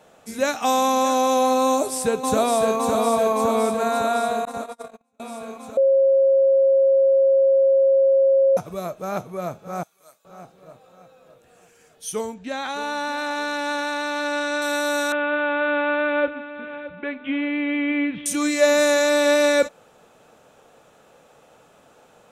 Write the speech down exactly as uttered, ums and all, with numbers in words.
ز آستانه سوگند بگیر سوی